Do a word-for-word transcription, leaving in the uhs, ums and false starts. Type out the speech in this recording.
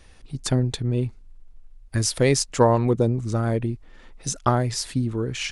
He turned to me, his face drawn with anxiety, his eyes feverish.